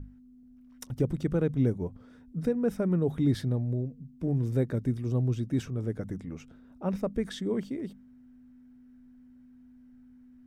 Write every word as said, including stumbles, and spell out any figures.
Και από εκεί πέρα επιλέγω. Δεν με θα με ενοχλήσει να μου πούν δέκα τίτλους, να μου ζητήσουν δέκα τίτλους. Αν θα παίξει ή όχι,